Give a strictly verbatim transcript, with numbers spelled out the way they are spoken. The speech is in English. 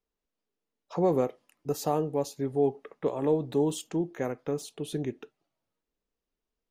However, the song was revoked to allow those two characters to sing it.